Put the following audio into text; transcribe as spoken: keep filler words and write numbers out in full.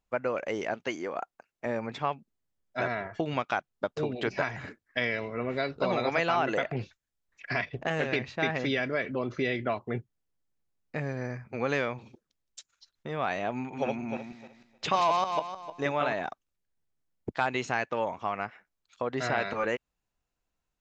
กระโดดไอ้อันติอยู่อ่ะเออมันชอบอ่แบบพุ่งามากัดแบบพุ่งถูกจุดใช่อ่ะเออแล้วมันก็แล้ตัววผมก็ไม่รแล้วก็สตันอดเลยอ่ะไปแป๊บนึงใช่เออมันติดใช่ติดเฟียร์ด้วยโดนเฟียร์อีกดอกหนึ่งเออผมก็เลยแบบไม่ไหวอ่ะผมชอบเรียกว่าอะไรอ่ะการดีไซน์ตัวของเขานะเขาดีอ่ไซน์ตัวาได้